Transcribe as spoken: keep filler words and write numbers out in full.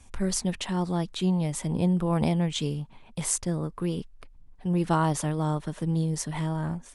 person of childlike genius and inborn energy, is still a Greek, and revives our love of the muse of Hellas.